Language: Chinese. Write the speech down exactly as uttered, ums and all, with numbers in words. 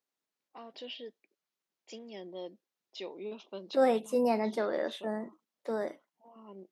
哦，就是今年的九月份。对，今年的九月份。对。哇，